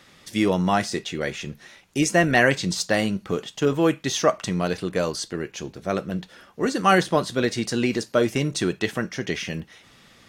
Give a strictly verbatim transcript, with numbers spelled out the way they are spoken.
view on my situation. Is there merit in staying put to avoid disrupting my little girl's spiritual development, or is it my responsibility to lead us both into a different tradition